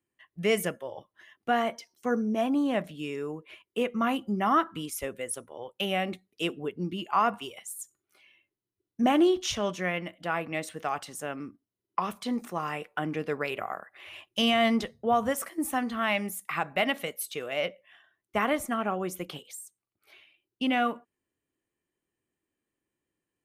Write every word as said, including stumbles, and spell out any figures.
visible. But for many of you, it might not be so visible and it wouldn't be obvious. Many children diagnosed with autism often fly under the radar. And while this can sometimes have benefits to it, that is not always the case. You know,